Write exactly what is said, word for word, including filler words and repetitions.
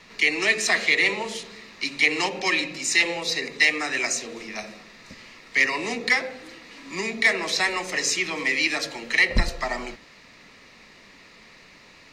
que no exageremos y que no politicemos el tema de la seguridad. Pero nunca, nunca nos han ofrecido medidas concretas para mitigar